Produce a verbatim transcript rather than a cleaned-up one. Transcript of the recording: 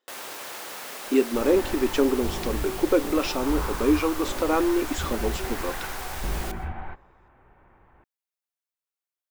Jednoręki wyciągnął z torby kubek blaszany, obejrzał go starannie i schował z powrotem.